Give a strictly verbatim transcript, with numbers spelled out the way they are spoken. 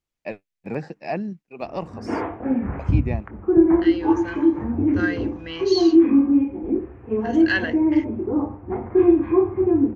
الرخ قل يبقى ارخص اكيد يعني. ايوه صح. طيب ماشي، هسألك